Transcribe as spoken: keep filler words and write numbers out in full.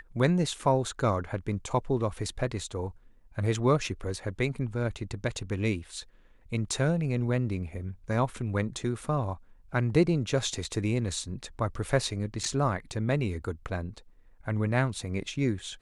When this false god had been toppled off his pedestal, and his worshippers had been converted to better beliefs, in turning and rending him they often went too far, and did injustice to the innocent by professing a dislike to many a good plant, and renouncing its use.